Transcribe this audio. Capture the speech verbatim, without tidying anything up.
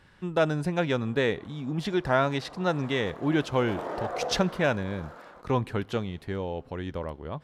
한다는 생각이었는데 이 음식을 다양하게 시킨다는 게 오히려 절 더 귀찮게 하는 그런 결정이 되어 버리더라고요.